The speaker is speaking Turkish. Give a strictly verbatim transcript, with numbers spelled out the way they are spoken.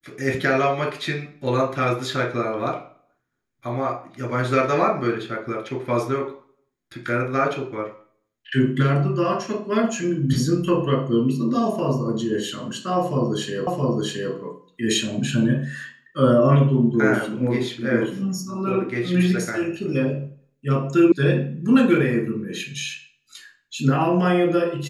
Efkarlanmak için olan tarzda şarkılar var. Ama yabancılarda var mı böyle şarkılar? Çok fazla yok. Türklerde daha çok var. Türklerde daha çok var çünkü bizim topraklarımızda daha fazla acı yaşanmış, daha fazla şey, daha fazla şey yapıp yaşanmış. Hani e, Anadolu'da He, olsun, geç, Orta Doğu'da evet. olsun. İnsanların Geçmişte müzik kaynaklı. zevki de yaptığı de buna göre evrimleşmiş. Şimdi Almanya'da iki